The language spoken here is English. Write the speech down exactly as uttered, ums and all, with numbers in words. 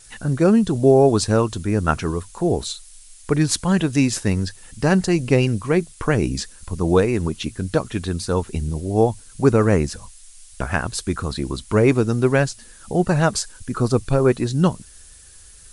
and going to war was held to be a matter of course. But in spite of these things, Dante gained great praise for the way in which he conducted himself in the war with Arezzo, perhaps because he was braver than the rest, or perhaps because a poet is not